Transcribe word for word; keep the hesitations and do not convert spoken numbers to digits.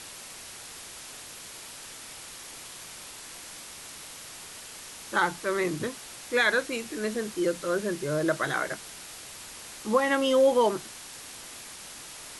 Exactamente. Claro, sí, tiene sentido, todo el sentido de la palabra. Bueno, mi Hugo,